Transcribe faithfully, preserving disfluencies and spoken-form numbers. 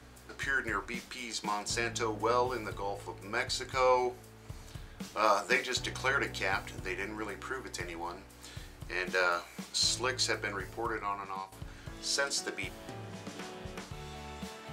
appeared near B P's Monsanto well in the Gulf of Mexico. Uh, they just declared it capped. They didn't really prove it to anyone. And uh, slicks have been reported on and off since the B P.